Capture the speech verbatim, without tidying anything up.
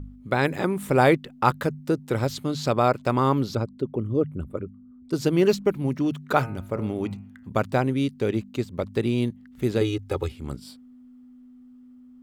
پین ایم فلائٹ اکھ ہتھ تہٕ ترے ہَس منٛز سوار تمام زٕ ہتھ تہٕ کنُہأٹھ نفر تہٕ زمینس پٮ۪ٹھ موٗجوٗد کَہہ نفر موٗدۍ برطانوی تٲریخ کِس بدترین فضائی تبٲہی منٛز۔